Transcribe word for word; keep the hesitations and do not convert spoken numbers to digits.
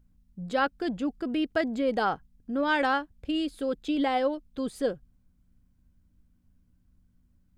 जाक्क जुक्क B भज्जे दा नुहाड़ा फ्ही सोची लैओ तुस।